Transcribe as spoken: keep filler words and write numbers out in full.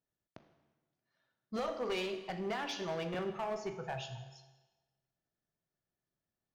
Locally and nationally known policy professionals.